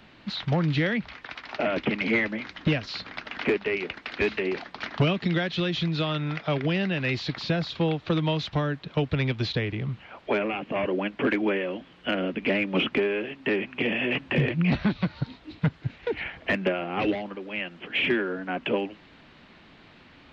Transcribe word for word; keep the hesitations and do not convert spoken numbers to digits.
Morning, Jerry. Uh, can you hear me? Yes. Good deal. Good deal. Well, congratulations on a win and a successful, for the most part, opening of the stadium. Well, I thought it went pretty well. Uh, the game was good, doing good, doing good. And uh, I wanted to win for sure, and I told them,